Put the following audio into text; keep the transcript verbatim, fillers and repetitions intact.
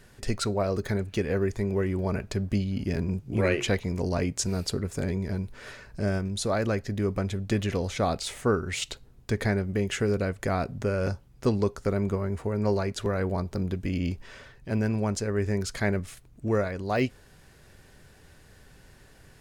It takes a while to kind of get everything where you want it to be, and you right. know, checking the lights and that sort of thing. And um, so I like to do a bunch of digital shots first to kind of make sure that I've got the the look that I'm going for and the lights where I want them to be. And then once everything's kind of where I like,